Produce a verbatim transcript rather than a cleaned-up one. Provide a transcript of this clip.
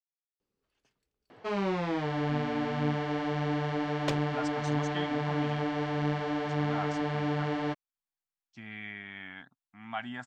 Las personas que viven con ella, que María